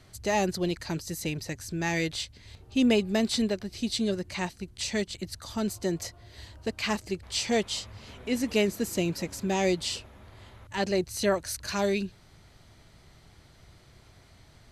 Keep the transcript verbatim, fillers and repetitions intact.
stands when it comes to same-sex marriage. He made mention that the teaching of the Catholic Church is constant. The Catholic Church is against the same-sex marriage. Adelaide Xerox Curry.